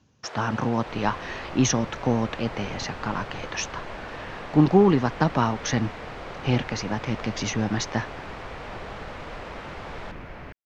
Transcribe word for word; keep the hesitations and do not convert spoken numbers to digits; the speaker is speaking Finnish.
ruotia isot koot eteensä kalakeitosta. Kun kuulivat tapauksen, herkäsivät hetkeksi syömästä